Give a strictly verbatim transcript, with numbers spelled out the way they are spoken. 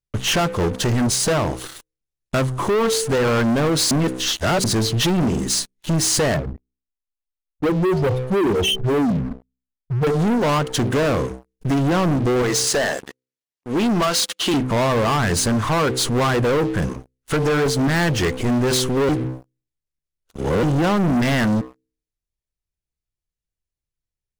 chuckled to himself. "Of course there are no such us as genies," he said. "It was a foolish dream. But you ought to go," the young boy said. "We must keep our eyes and hearts wide open, for there is magic in this world." The young man